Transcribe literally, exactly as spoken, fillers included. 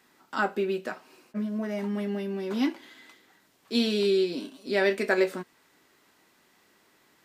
a pibita. También huele muy muy muy bien. Y, y a ver qué tal le funciona.